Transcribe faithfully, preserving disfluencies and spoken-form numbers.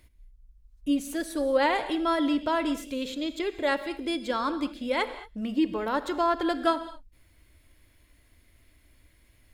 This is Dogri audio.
इस सोहै हिमालयी प्हाड़ी स्टेशनें च ट्रैफिक दे जाम दिक्खियै मिगी बड़ा चबात लग्गा!